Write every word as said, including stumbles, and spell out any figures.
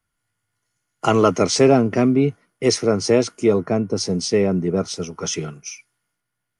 En la tercera, en canvi, és Francesc qui el canta sencer en diverses ocasions.